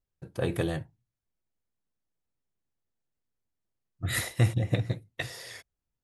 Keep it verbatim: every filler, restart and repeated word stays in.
اي كلام.